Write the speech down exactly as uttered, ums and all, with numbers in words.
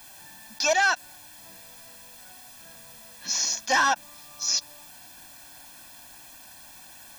Get up! Stop!